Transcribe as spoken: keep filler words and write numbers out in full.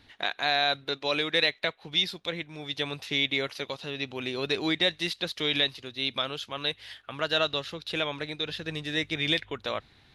বলিউডের একটা খুবই সুপারহিট মুভি যেমন থ্রি ইডিয়টস এর কথা যদি বলি, ওদের ওইটার যে স্টোরি লাইন ছিল, যে এই মানুষ মানে আমরা যারা দর্শক ছিলাম আমরা কিন্তু ওদের সাথে নিজেদেরকে রিলেট করতে পারতাম।